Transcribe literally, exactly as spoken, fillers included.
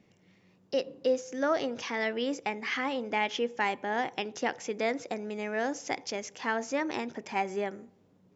It is low in calories and high in dietary fibre antioxidants and minerals such as calcium and potassium